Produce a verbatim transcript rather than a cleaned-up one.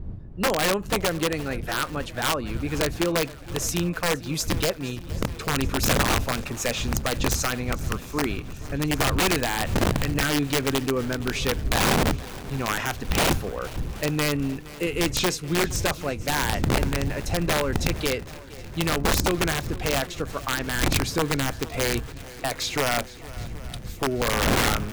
No, I don't think I'm getting like that much value because I feel like the Scene card used to get me twenty percent off on concessions by just signing up for free. And then you got rid of that, and now you give it into a membership that, you know, I have to pay for. And then it, it's just weird stuff like that. And then a ten dollar ticket, you know, we're still going to have to pay extra for IMAX. You're still going to have to pay extra for um,